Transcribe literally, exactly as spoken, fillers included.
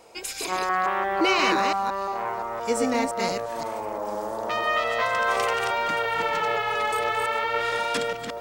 Now, isn't that bad?